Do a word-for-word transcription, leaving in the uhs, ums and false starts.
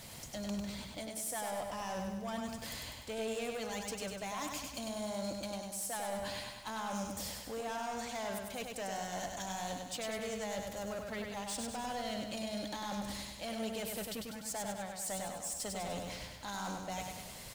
And, and so um, one day a year we like to give back, and, and so um, we all have picked a, a charity that, that we're pretty passionate about, and, and, um, and we give fifty percent of our sales today um, back